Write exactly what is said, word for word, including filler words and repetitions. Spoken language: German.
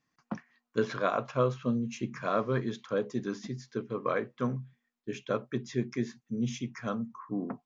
Das Rathaus von Nishikawa ist heute der Sitz der Verwaltung des Stadtbezirkes Nishikan-ku.